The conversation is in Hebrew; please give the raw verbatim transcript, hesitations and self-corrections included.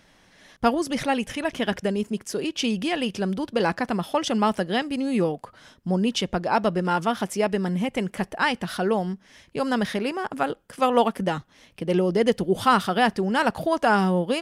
פרוז בכלל התחילה כרקדנית מקצועית שהגיעה להתלמדות בלהקת המחול של מרת'ה גרם בניו יורק. מונית שפגעה בה במעבר חצייה במנהטן קטעה את החלום. היא אומנם החלימה, אבל כבר לא רקדה. כדי לעודד את רוחה אחרי התאונה, לקחו אותה ההורים